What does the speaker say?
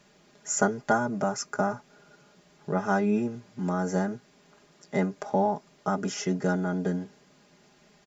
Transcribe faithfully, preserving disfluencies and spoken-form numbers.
Santha Bhaskar Rahayu Mahzam and Paul Abisheganaden